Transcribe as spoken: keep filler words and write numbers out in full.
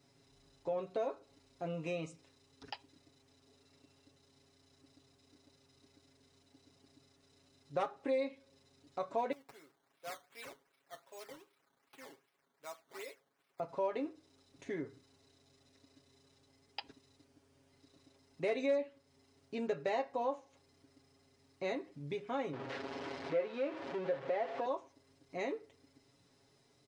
counter against, the prey according to, the prey according to, the prey according to. Derriere in the back of and behind. Derriere in the back of and